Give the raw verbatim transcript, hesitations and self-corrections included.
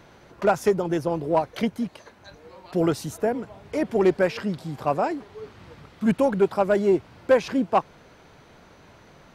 placés dans des endroits critiques pour le système et pour les pêcheries qui y travaillent, plutôt que de travailler pêcherie par